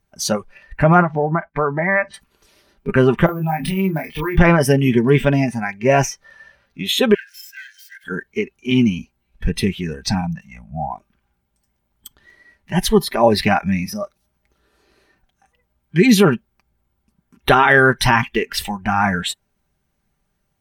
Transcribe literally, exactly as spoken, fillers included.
So come out of forbearance because of COVID nineteen, make three payments, then you can refinance, and I guess you should be able to at any particular time that you want. That's what's always got me. So, these are dire tactics for dire.